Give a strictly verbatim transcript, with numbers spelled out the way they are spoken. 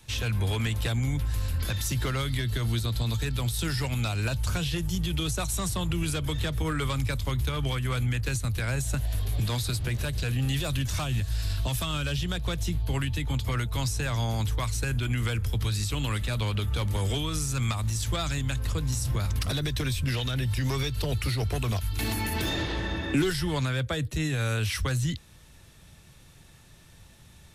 Michel Bromé-Camou, la psychologue que vous entendrez dans ce journal. La tragédie du Dossard cinq cent douze à Bocapole le vingt-quatre octobre. Johan Mettet s'intéresse dans ce spectacle à l'univers du trail. Enfin, la gym aquatique pour lutter contre le cancer en Thouarset. De nouvelles propositions dans le cadre d'Octobre Rose, mardi soir et mercredi soir. À la météo, la suite du journal et du mauvais temps, toujours pour demain. Le jour n'avait pas été euh, choisi